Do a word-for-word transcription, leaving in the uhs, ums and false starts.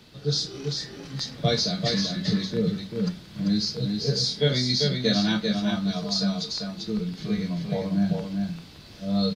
This, this, this bass action is pretty good. Pretty good. I mean, it's, it's, it's very easy to get on amplifier now that sounds, it sounds good and clean on bottom end. Uh,